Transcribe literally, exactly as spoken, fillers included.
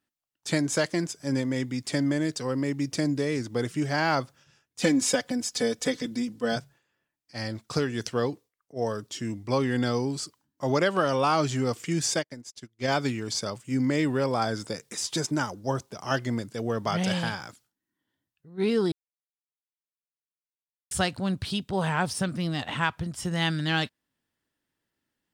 ten seconds, and it may be ten minutes, or it may be ten days. But if you have ten seconds to take a deep breath and clear your throat, or to blow your nose, or whatever allows you a few seconds to gather yourself, you may realize that it's just not worth the argument that we're about right. to have. Really? It's like when people have something that happens to them and they're like,